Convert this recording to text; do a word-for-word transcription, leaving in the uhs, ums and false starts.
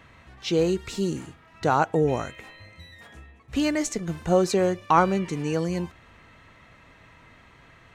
j p dot org. Pianist and composer Armand Danelian.